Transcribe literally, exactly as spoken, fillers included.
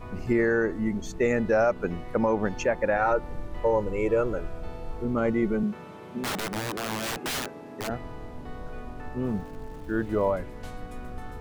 Here you can stand up and come over and check it out, pull them and eat them, and we might even, yeah, mm, pure joy.